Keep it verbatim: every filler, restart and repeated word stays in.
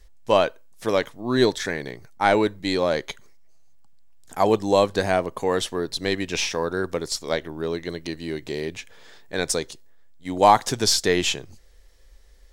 But for like real training, I would be like, I would love to have a course where it's maybe just shorter, but it's like really going to give you a gauge. And it's like, you walk to the station